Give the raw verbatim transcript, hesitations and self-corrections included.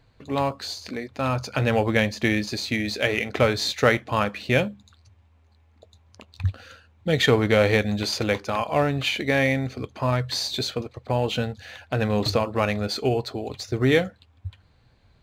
blocks, delete that, and then what we're going to do is just use a enclosed straight pipe here. Make sure we go ahead and just select our orange again for the pipes, just for the propulsion, and then we'll start running this all towards the rear.